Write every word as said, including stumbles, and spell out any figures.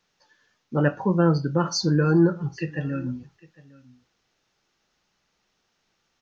Dans la province de Barcelone en Catalogne.